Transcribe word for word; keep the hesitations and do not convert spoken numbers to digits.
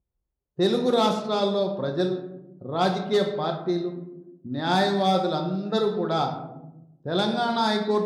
తెలుగు రాష్ట్రాల్లో ప్రజలు, రాజకీయ పార్టీలు, న్యాయవాదులందరూ కూడా తెలంగాణ హైకోర్టు